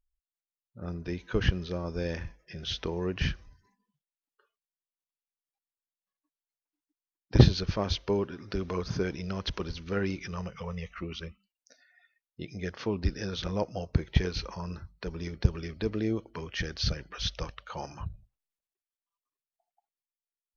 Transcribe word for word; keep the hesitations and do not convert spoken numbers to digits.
and the cushions are there in storage. This is a fast boat, it'll do about thirty knots, but it's very economical when you're cruising. You can get full details and a lot more pictures on w w w dot boatshed cyprus dot com.